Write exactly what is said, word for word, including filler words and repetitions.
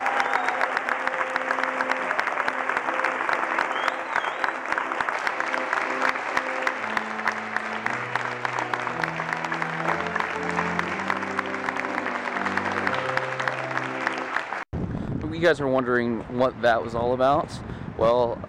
You guys are wondering what that was all about. Well,